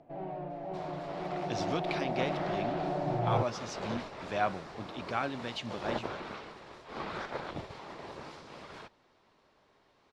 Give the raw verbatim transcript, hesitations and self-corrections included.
Es wird kein Geld bringen, aber es ist wie Werbung. Und egal in welchem Bereich